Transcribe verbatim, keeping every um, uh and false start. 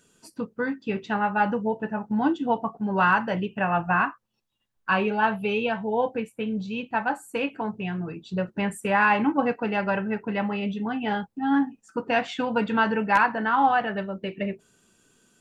porque eu tinha lavado roupa, eu tava com um monte de roupa acumulada ali para lavar. Aí lavei a roupa, estendi, tava seca ontem à noite. Daí eu pensei, ah, eu não vou recolher agora, eu vou recolher amanhã de manhã. Ah, escutei a chuva de madrugada, na hora levantei para recolher.